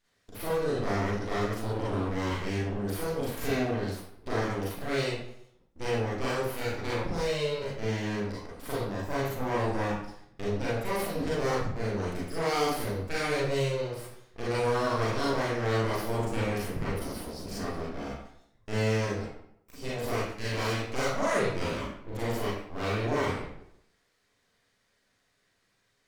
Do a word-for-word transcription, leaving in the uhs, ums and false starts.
Finally, about it, I was looking on that, and when the sun was two, was down was three, they were down, they were playing, and some of my friends were over, and the person came up in like a dress and fairy rings, and they were all like, oh my god, that's all fairies and princesses and stuff like that. And he was like, and I got worried then. And I was like, why are you worried?